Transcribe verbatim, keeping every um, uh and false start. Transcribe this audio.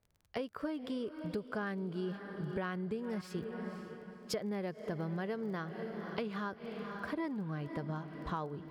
ꯑꯩꯈꯣꯏꯒꯤ ꯗꯨꯀꯥꯟꯒꯤ ꯕ꯭ꯔꯥꯟꯗꯤꯡ ꯑꯁꯤ ꯆꯠꯅꯔꯛꯇꯕ ꯃꯔꯝꯅ ꯑꯩꯍꯥꯛ ꯈꯔ ꯅꯨꯡꯉꯥꯏꯇꯕ ꯐꯥꯎꯏ ꯫